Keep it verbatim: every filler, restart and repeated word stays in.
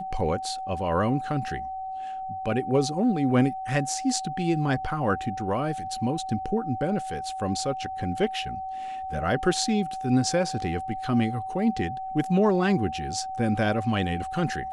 poets of our own country, but it was only when it had ceased to be in my power to derive its most important benefits from such a conviction that I perceived the necessity of becoming acquainted with more languages than that of my native country.